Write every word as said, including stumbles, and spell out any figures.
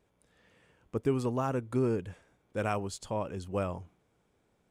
But there was a lot of good that I was taught as well.